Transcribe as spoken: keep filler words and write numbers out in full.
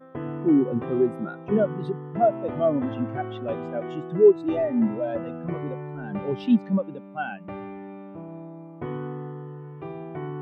cool and charisma. Do you know, there's a perfect moment which encapsulates that, which is towards the end where they've come up with a plan, or she's come up with a plan.